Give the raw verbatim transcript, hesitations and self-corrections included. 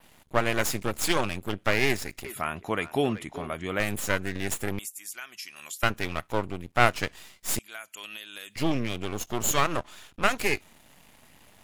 qual è la situazione in quel paese che fa ancora i conti con la violenza degli estremisti islamici, nonostante un accordo di pace siglato nel giugno dello scorso anno, ma anche